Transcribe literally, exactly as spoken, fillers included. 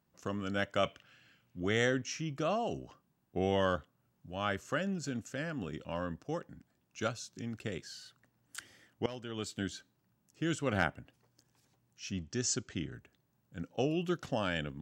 from the neck up, "Where'd she go?" or why friends and family are important, just in case. Well, dear listeners, here's what happened. She disappeared. An older client of